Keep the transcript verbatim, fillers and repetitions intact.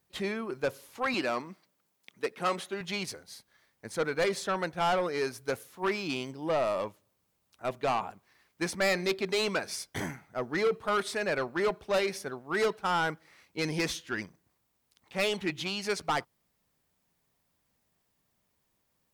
to the freedom that comes through Jesus. And so today's sermon title is The Freeing Love of God. This man Nicodemus, a real person at a real place at a real time in history, came to Jesus by